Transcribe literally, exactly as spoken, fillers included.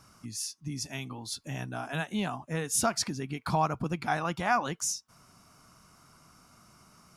these these angles, and uh, and you know, and it sucks because they get caught up with a guy like Alex.